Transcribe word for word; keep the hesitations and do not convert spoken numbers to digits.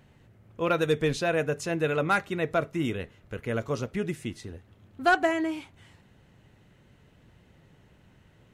Ora deve pensare ad accendere la macchina e partire, perché è la cosa più difficile. Va bene.